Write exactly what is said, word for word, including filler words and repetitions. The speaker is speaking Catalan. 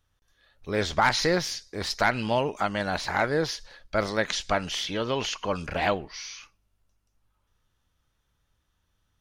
Les basses estan molt amenaçades per l'expansió dels conreus.